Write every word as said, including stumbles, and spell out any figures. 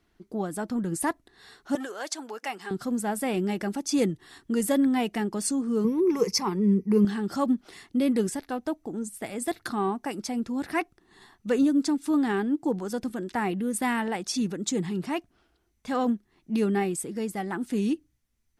của giao thông đường sắt. Hơn nữa, trong bối cảnh hàng không giá rẻ ngày càng phát triển, người dân ngày càng có xu hướng lựa chọn đường hàng không, nên đường sắt cao tốc cũng sẽ rất khó cạnh tranh thu hút khách. Vậy nhưng trong phương án của Bộ Giao thông Vận tải đưa ra lại chỉ vận chuyển hành khách. Theo ông, điều này sẽ gây ra lãng phí.